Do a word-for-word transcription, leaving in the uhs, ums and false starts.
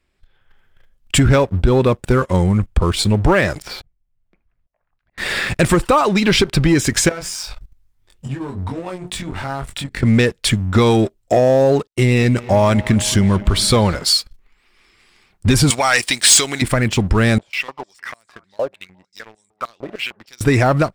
to help build up their own personal brands. And for thought leadership to be a success, you're going to have to commit to go all in on consumer personas. This is why I think so many financial brands struggle with content marketing, yet alone thought leadership, because they have not